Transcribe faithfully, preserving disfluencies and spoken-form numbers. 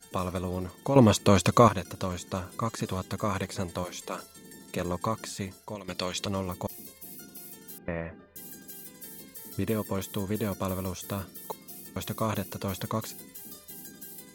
palveluun kolmastoista kahdestoista kaksituhattakahdeksantoista kello kaksi kolmetoista nolla kolme. Video poistuu videopalvelusta kolmastoista kahdestoista kaksituhattakahdeksantoista